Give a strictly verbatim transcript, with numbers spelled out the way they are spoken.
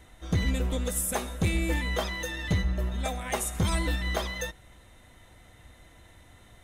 ان انتم مش سالكين لو عايز حل